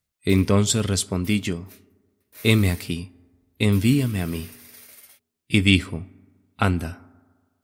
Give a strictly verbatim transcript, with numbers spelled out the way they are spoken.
Entonces respondí yo: heme aquí, envíame a mí. Y dijo: anda.